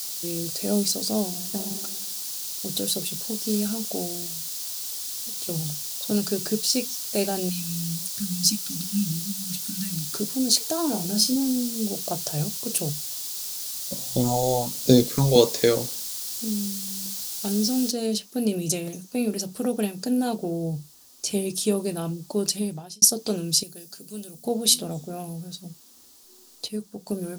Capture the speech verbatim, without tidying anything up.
되어 있어서 그냥 어쩔 수 없이 포기하고 좀 저는 그 급식 대가님 그 음식도 너무 먹어보고 싶은데 그분은 식당을 안 하시는 것 같아요. 그쵸? 어, 네, 그런 것 같아요. 음, 안성재 셰프님이 이제 흑백요리사 프로그램 끝나고 제일 기억에 남고 제일 맛있었던 음식을 그분으로 꼽으시더라고요. 그래서 제육볶음,